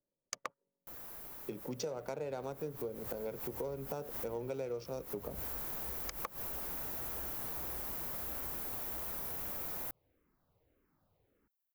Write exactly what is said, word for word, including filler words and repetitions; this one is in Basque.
Hilkutxa bakarra eramaten zuen eta gertuko entzat egongela erosoa zuka.